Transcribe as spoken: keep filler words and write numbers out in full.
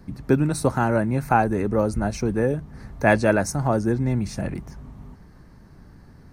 بدون سخنرانی فرد ابراز نشده در جلسه حاضر نمی‌شوید.